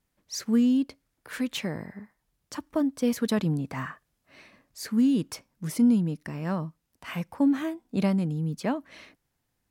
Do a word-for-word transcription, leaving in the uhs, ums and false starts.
Sweet creature. 첫 번째 소절입니다. Sweet, 무슨 의미일까요? 달콤한 이라는 의미죠.